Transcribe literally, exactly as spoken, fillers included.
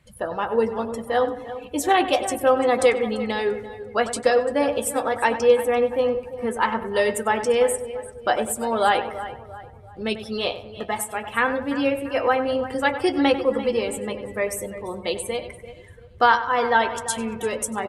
to film. I always want to film. It's when I get to filming I don't really know where to go with it. It's not like ideas or anything, because I have loads of ideas, but it's more like making it the best I can, the video, if you get what I mean, because I could make all the videos and make them very simple and basic, but I like to do it to my